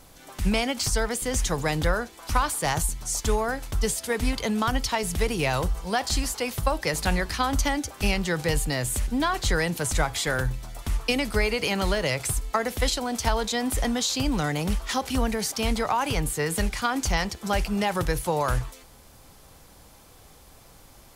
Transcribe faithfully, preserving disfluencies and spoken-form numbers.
Manage services to render, process, store, distribute, and monetize video lets you stay focused on your content and your business, not your infrastructure. Integrated analytics, artificial intelligence, and machine learning help you understand your audiences and content like never before.